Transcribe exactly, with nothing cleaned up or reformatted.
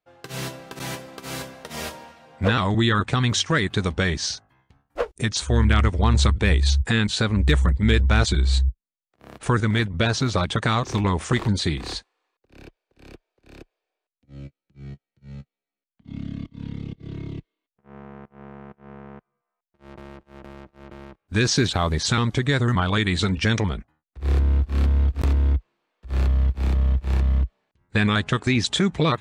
Now we are coming straight to the bass. It's formed out of one sub-bass and seven different mid-basses. For the mid-basses I took out the low frequencies. This is how they sound together, my ladies and gentlemen. Then I took these two plucked